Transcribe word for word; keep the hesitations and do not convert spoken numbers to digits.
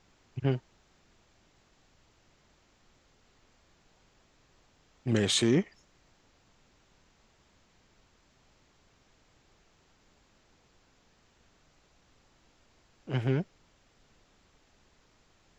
مهم. ماشي. مهم.